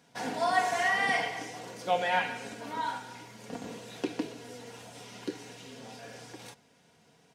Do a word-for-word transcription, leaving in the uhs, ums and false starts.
Let's go, Matt.